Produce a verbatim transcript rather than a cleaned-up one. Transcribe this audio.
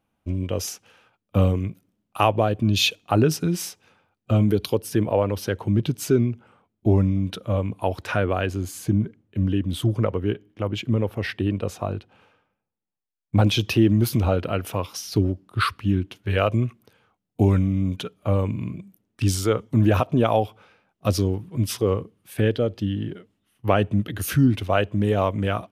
dass ähm, Arbeit nicht alles ist, ähm, wir trotzdem aber noch sehr committed sind und ähm, auch teilweise Sinn im Leben suchen, aber wir, glaube ich, immer noch verstehen, dass halt manche Themen müssen halt einfach so gespielt werden. Und ähm, diese, und wir hatten ja auch, also unsere Väter, die weit gefühlt weit mehr, mehr